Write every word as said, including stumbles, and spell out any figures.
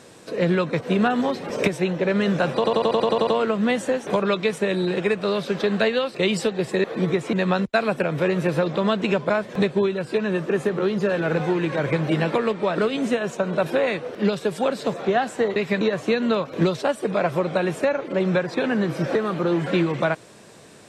Es lo que estimamos, que se incrementa todo, todo, todo, todos los meses, por lo que es el decreto doscientos ochenta y dos, que hizo que se y que sin demandar las transferencias automáticas de jubilaciones de trece provincias de la República Argentina. Con lo cual, la provincia de Santa Fe, los esfuerzos que hace, dejen de ir haciendo, los hace para fortalecer la inversión en el sistema productivo, para